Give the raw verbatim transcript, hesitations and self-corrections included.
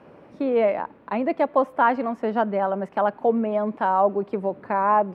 que, ainda que a postagem não seja dela, mas que ela comenta algo equivocado,